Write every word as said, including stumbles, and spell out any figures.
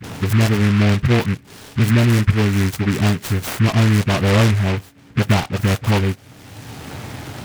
has never been more important, as many employees will be anxious not only about their own health, but that of their colleagues.